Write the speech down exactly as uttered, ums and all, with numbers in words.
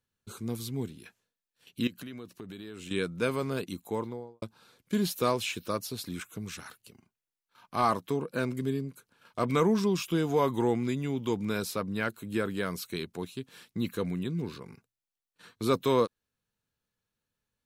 на взморье, и климат побережья Девона и Корнуолла перестал считаться слишком жарким. Артур Энгмеринг обнаружил, что его огромный неудобный особняк георгианской эпохи никому не нужен. Зато